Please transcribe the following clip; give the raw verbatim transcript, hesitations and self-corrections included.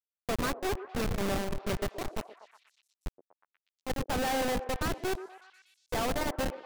tomate y el color de pescado. Hemos hablado del tomate y ahora es